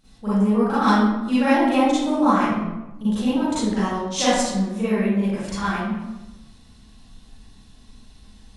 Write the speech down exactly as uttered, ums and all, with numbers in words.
When they were gone, he ran again to the line and came up to the battle just in the very nick of time.